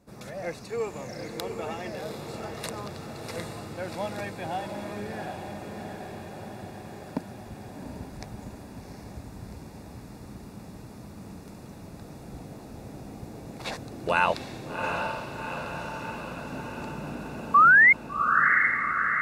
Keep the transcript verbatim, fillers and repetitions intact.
There's two of them. There's one behind it. There's, there's one right behind it. Wow.